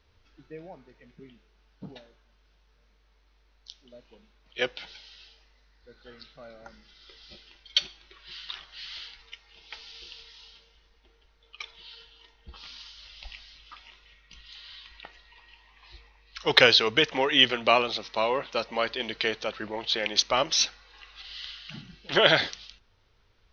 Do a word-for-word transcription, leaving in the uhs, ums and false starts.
Yep. Okay, so a bit more even balance of power. That might indicate that we won't see any spams.